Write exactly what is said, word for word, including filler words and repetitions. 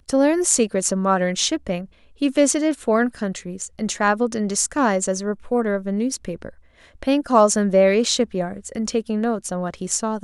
To learn the secrets of modern shipping, he visited foreign countries and traveled in disguise as a reporter of a newspaper, paying calls on various shipyards and taking notes on what he saw there.